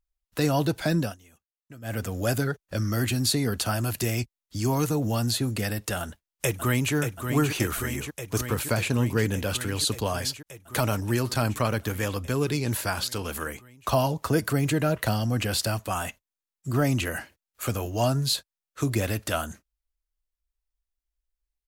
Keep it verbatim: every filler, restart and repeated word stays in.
They all depend on you. No matter the weather, emergency, or time of day, you're the ones who get it done. At Grainger, at Grainger we're here for you with professional-grade industrial supplies. Count on real-time product availability and fast delivery. Call, click Grainger dot com, or just stop by. Grainger, for the ones who get it done.